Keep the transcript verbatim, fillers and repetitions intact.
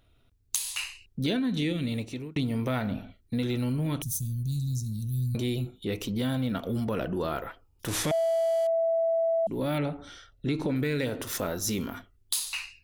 Jana jioni nikirudi nyumbani, nilinunua tufaa mbili zenye rangi ya kijani na umbo la duara. Tufaa duara liko mbele ya tufaa zima.